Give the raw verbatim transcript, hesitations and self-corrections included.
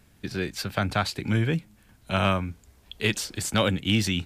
It's a, it's a fantastic movie. Um, it's it's not an easy